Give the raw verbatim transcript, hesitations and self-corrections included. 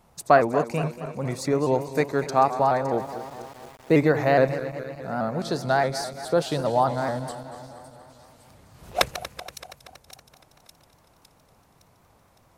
just by looking, when you see a little thicker top line, a little bigger head, uh, which is nice, especially in the long irons.